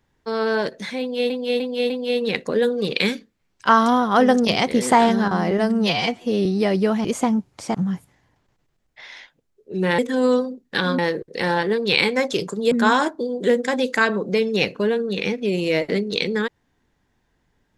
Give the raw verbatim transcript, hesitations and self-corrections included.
Ờ, hay nghe nghe nghe nghe nhạc của Lân Nhã. Ờ, ở Lân Lân Nhã thì Nhã sang ờ, rồi, Lân Nhã thì giờ vô hay sang sang rồi. mà dễ thương. Ờ, ờ, Lân Nhã nói chuyện cũng dễ, Ừ. có Linh có đi coi một đêm nhạc của Lân Nhã thì ờ, Lân Nhã nói